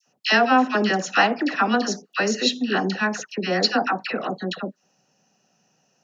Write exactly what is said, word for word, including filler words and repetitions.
Er war von der zweiten Kammer des Preußischen Landtags gewählter Abgeordneter.